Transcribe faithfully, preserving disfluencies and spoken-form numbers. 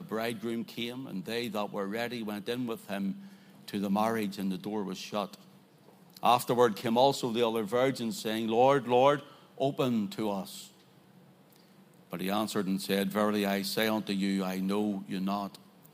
The bridegroom came, and they that were ready went in with him to the marriage, and the door was shut. Afterward came also the other virgins, saying, Lord, Lord, open to us. But he answered and said, Verily I say unto you, I know you not.